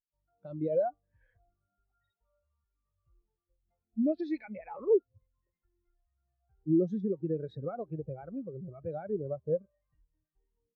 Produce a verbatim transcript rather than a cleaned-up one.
¿Cambiará? No sé si cambiará o no. No sé si lo quiere reservar o quiere pegarme, porque me va a pegar y me va a hacer